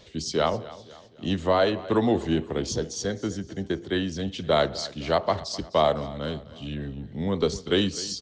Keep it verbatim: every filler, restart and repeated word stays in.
artificial e vai promover para as setecentas e trinta e três entidades que já participaram, né, de uma das três